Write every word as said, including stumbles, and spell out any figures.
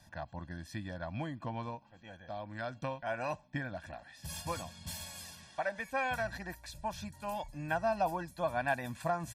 porque de silla era muy incómodo, estaba muy alto, claro. Tiene las claves. Bueno, para empezar, Ángel Expósito, Nadal ha vuelto a ganar en Francia.